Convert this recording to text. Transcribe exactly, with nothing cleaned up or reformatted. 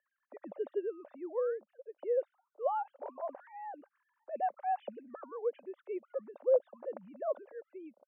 consisted of a few words, a kiss, the last one on her hand, and that passionate murmur which had escaped from his lips when he knelt at her feet.